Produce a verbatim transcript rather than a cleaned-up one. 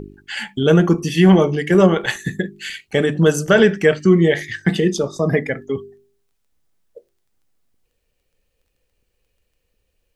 اللي انا كنت فيهم قبل كده م- كانت مزبله كرتون يا اخي، ما كانتش اغصانها كرتون.